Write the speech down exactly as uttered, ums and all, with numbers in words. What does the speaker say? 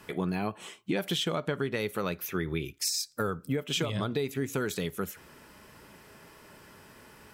Well, now you have to show up every day for like three weeks, or you have to show yeah. up Monday through Thursday for th-